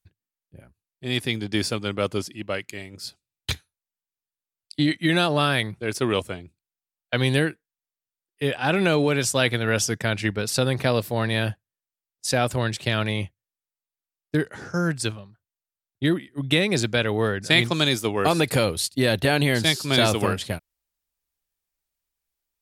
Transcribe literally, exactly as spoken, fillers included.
Yeah. Anything to do something about those e-bike gangs. You're not lying. It's a real thing. I mean, there. It, I don't know what it's like in the rest of the country, but Southern California, South Orange County, there are herds of them. Your gang is a better word. San I mean, Clemente is the worst. On the coast. Yeah, down here in San South Orange County.